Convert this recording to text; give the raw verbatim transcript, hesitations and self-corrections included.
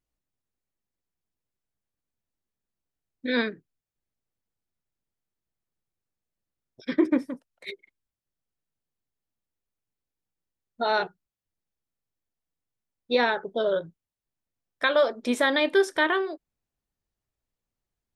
Hmm. Ah, ya, betul. Kalau di sana itu sekarang